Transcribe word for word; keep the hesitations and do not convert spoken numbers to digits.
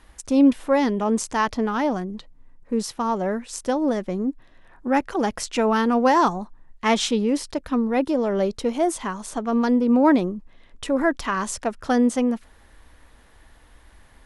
esteemed friend on Staten Island, whose father, still living, recollects Joanna well, as she used to come regularly to his house of a Monday morning to her task of cleansing the